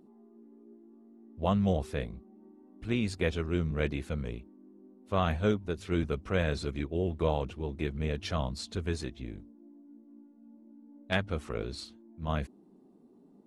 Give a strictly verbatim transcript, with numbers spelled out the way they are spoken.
One more thing. Please get a room ready for me. For I hope that through the prayers of you all God will give me a chance to visit you. Epaphras, my